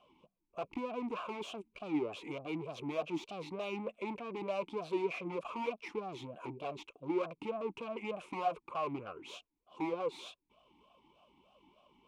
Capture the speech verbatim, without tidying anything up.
appear in the House of Players in His Majesty's name into the accusation of high treason against the character of commoners. Yes.